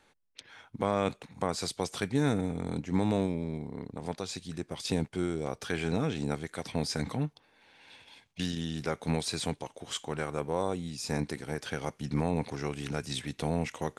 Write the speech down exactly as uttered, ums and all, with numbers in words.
Bah, t- bah, ça se passe très bien. euh, Du moment où l'avantage, c'est qu'il est parti un peu à très jeune âge. Il avait quatre ans, cinq ans. Puis il a commencé son parcours scolaire là-bas. Il s'est intégré très rapidement. Donc aujourd'hui, il a dix-huit ans. Je crois